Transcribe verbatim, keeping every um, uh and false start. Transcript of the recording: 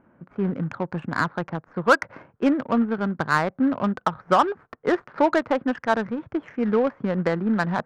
ziehen im tropischen Afrika zurück in unseren Breiten und auch sonst ist vogeltechnisch gerade richtig viel los hier in Berlin. Man hört